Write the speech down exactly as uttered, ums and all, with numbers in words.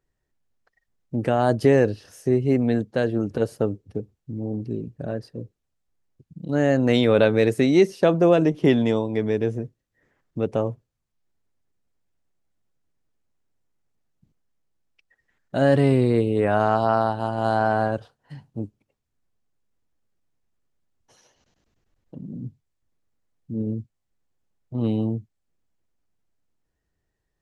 गाजर से ही मिलता जुलता शब्द। मूली गाजर। नहीं, नहीं हो रहा मेरे से, ये शब्द वाले खेल नहीं होंगे मेरे से। बताओ। अरे यार। हम्म। हम्म।